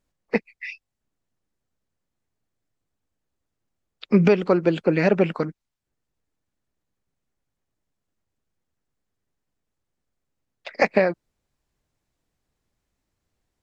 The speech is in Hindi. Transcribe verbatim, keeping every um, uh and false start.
बिल्कुल बिल्कुल यार, बिल्कुल।